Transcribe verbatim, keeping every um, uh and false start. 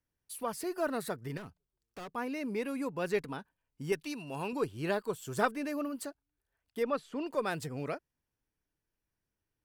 श्वासै गर्न सक्दिनँ। तपाईँले मेरो यो बजेटमा यति महँगो हिराको सुझाउ दिँदै हुनुहुन्छ? के म सुनको मान्छे हुँ र?